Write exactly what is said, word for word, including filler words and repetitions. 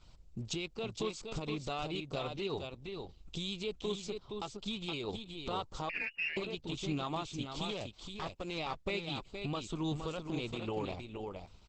जेकर तुस खरीदारी करदे हो कि जे तुस अक्की गए हो तां खाओ कि किश नवां सीखिए अपने आपे गी मसरूफ रखने दी लोड़ है।